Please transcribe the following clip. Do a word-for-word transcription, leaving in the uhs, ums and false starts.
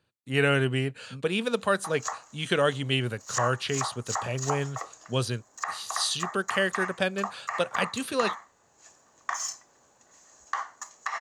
You know what I mean? But even the parts like you could argue maybe the car chase with the penguin wasn't super character dependent, but I do feel like